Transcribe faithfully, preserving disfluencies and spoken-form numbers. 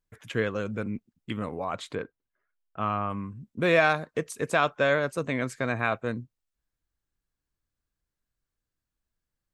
the trailer than even watched it. Um, but yeah, it's it's out there. That's something that's gonna happen.